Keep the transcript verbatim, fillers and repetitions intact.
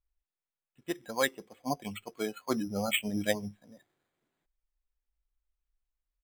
Теперь давайте посмотрим, что происходит за нашими границами.